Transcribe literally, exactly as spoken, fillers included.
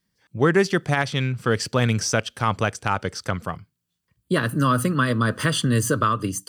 Where does your passion for explaining such complex topics come from? Yeah, no, I think my, my passion is about these